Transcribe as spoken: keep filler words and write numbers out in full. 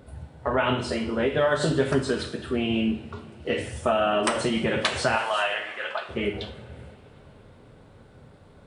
around the same delay. There are some differences between if, uh, let's say you get it by satellite or you get it by cable.